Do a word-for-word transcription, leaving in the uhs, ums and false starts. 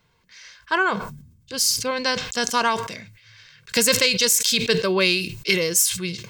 I don't know. Just throwing that, that thought out there. Because if they just keep it the way it is, we